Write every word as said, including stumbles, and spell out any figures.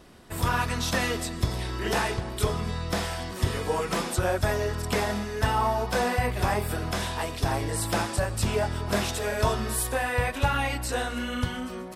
Fragen stellt, bleibt dumm. Wir wollen unsere Welt genau begreifen. Ein kleines Flattertier möchte uns begleiten.